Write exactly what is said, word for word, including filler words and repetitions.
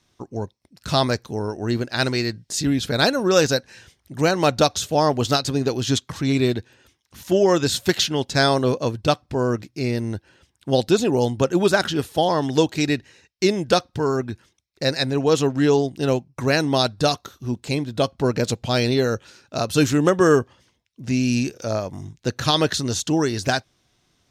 or comic or, or even animated series fan. I didn't realize that Grandma Duck's Farm was not something that was just created for this fictional town of, of Duckburg in Walt Disney World, but it was actually a farm located in Duckburg, and, and there was a real, you know, Grandma Duck who came to Duckburg as a pioneer. Uh, so if you remember the um, the comics and the stories, that